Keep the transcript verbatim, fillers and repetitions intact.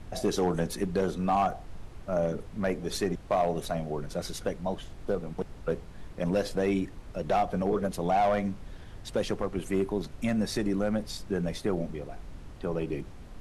this ordinance, it does not uh, make the city follow the same ordinance. I suspect most of them would, but unless they adopt an ordinance allowing special purpose vehicles in the city limits, then they still won't be allowed until they do.